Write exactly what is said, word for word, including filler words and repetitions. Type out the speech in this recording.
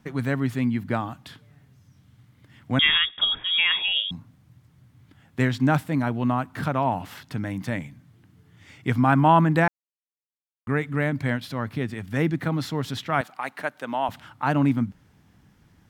it with everything you've got. When there's nothing I will not cut off to maintain. If my mom and dad, great grandparents to our kids, if they become a source of strife, I cut them off. I don't even